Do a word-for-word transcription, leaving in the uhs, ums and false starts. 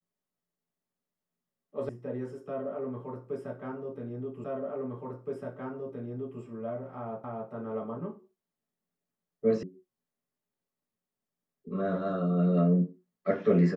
O sea, necesitarías estar a lo mejor pues sacando, teniendo tu, estar a lo mejor pues sacando, teniendo tu celular a, a tan a la mano. Pues sí, una actualización.